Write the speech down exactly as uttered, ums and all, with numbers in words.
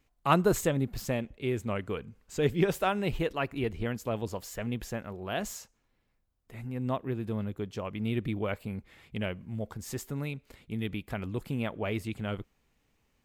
under seventy percent is no good. So if you're starting to hit like the adherence levels of seventy percent or less, then you're not really doing a good job. You need to be working, you know, more consistently. You need to be kind of looking at ways you can over